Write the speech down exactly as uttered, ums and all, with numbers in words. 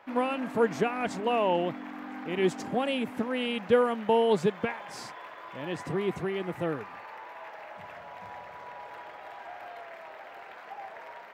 Run for Josh Lowe. It is twenty-three Durham Bulls at bats, and it's three three in the third.